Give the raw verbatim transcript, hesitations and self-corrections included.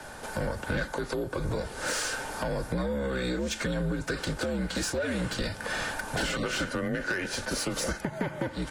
Вот, у меня какой-то опыт был. Вот, ну и ручки у меня были такие тоненькие, слабенькие. Ты что, даже этого намекаете ты, собственно? И